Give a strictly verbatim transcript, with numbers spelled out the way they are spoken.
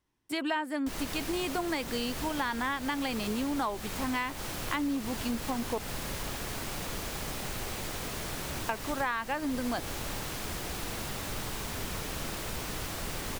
जेब्ला जों टिकेटनि दंनाय गैयैखौ लाना नांलायनायनि उनाव बिथाङा आंनि बुकिं फर्मखौ रागा जोंदोंमोन।